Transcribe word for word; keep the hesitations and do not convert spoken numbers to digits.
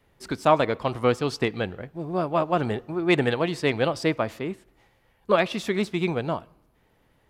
This could sound like a controversial statement, right? What, what, what a minute. Wait a minute, what are you saying? We're not saved by faith? No, actually, strictly speaking, we're not.